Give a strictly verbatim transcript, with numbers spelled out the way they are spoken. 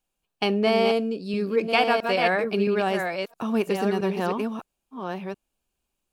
And then you re- get up there and you realize, oh, wait, there's another hill. Oh, I heard